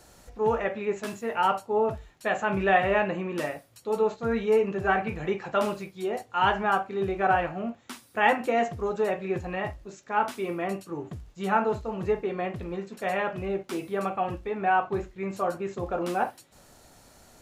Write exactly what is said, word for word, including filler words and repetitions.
Pro application से आपको पैसा मिला है या नहीं मिला है। तो दोस्तों ये इंतज़ार की घड़ी ख़त्म हो चुकी है। आज मैं आपके लिए लेकर आया हूँ प्राइम कैश प्रो जो एप्लीकेशन है उसका पेमेंट प्रूफ। जी हाँ दोस्तों, मुझे पेमेंट मिल चुका है अपने पेटीएम अकाउंट पे। मैं आपको स्क्रीनशॉट भी शो करूँगा।